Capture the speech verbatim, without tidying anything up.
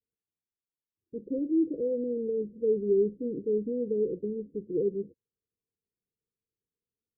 According to Airline Logic Aviation, there is no way a damage could be able to